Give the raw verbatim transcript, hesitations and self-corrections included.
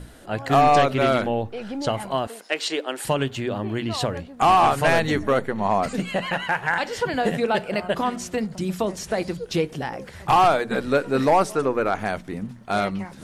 I couldn't oh, take no. it anymore, so I've, I've actually unfollowed you. I'm really sorry. Oh, man, you've broken my heart. I just want to know if you're like in a constant default state of jet lag. Oh, the, the last little bit I have been. Um,